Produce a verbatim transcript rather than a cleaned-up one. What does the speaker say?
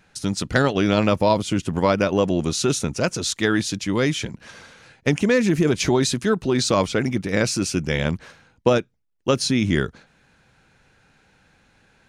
Apparently not enough officers to provide that level of assistance. That's a scary situation. And can you imagine if you have a choice? If you're a police officer, I didn't get to ask this of Dan, but let's see here.